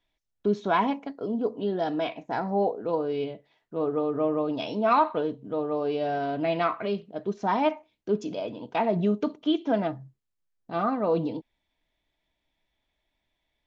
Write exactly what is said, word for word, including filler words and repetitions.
Tôi xóa hết các ứng dụng như là mạng xã hội rồi rồi rồi rồi rồi nhảy nhót rồi rồi rồi ờ, này nọ đi, là tôi xóa hết. Tôi chỉ để những cái là YouTube Kids thôi nè. Đó, rồi những